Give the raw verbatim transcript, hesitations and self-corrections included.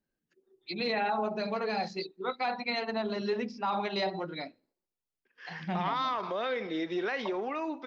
இல்லையா ஒருத்தங்க போட்டிருக்காங்க சிவகார்த்திகேயன் எழுதின லிரிக்ஸ் ஞாபகம் இல்லையான்னு போட்டிருக்காங்க. ஆமா இதெல்லாம் எவ்வளவு